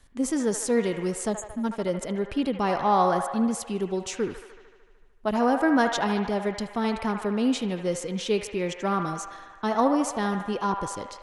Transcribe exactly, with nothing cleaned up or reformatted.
This is asserted with such confidence and repeated by all as indisputable truth. But however much I endeavored to find confirmation of this in Shakespeare's dramas, I always found the opposite.